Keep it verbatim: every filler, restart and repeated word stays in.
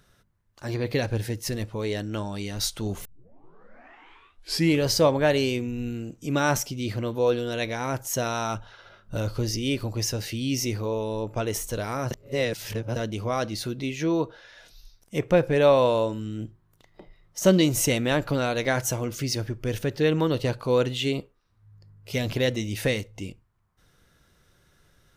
Anche perché la perfezione poi annoia, stufa. Sì, lo so, magari mh, i maschi dicono voglio una ragazza eh, così, con questo fisico, palestrate, eh, di qua, di su, di giù. E poi però, mh, stando insieme anche una ragazza col fisico più perfetto del mondo, ti accorgi che anche lei ha dei difetti.